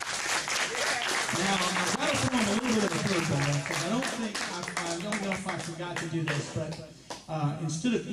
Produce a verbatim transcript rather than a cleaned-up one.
Now, I got to perform a little bit of a curveball, because I don't think, I, I don't know if I forgot to do this, but uh, instead of